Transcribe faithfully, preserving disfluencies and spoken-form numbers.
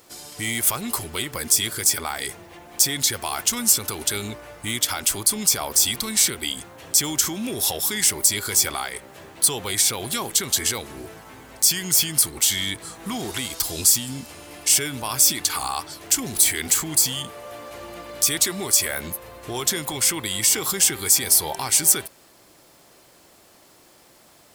与反恐为本结合起来，坚持把专项斗争与铲除宗教极端势力、揪出幕后黑手结合起来，作为首要政治任务，精心组织，戮力同心，深挖细查，重拳出击。截至目前，我镇共梳理涉黑涉恶线索二十四。